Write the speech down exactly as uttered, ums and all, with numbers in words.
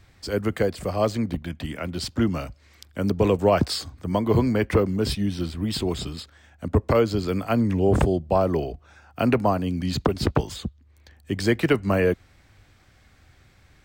advocates for housing dignity under Spluma and the Bill of Rights, the Mangaung Metro misuses resources and proposes an unlawful bylaw undermining these principles. Executive Mayor